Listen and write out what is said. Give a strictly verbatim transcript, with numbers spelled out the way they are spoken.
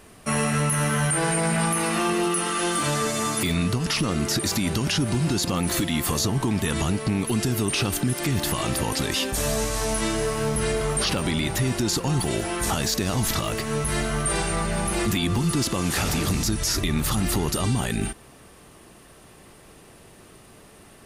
In Deutschland ist die Deutsche Bundesbank für die Versorgung der Banken und der Wirtschaft mit Geld verantwortlich. Stabilität des Euro heißt der Auftrag. Die Bundesbank hat ihren Sitz in Frankfurt am Main.